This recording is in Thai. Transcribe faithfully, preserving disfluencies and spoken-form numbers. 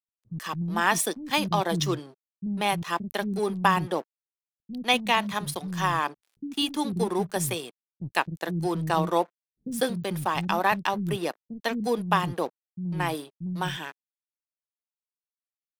ขับม้าศึกให้อรชุนแม่ทัพตระกูลปานดกในการทำสงครามที่ทุ่งกุรุเกษตรกับตระกูลเการบซึ่งเป็นฝ่ายเอารัดเอาเปรียบตระกูลปานดกในมหา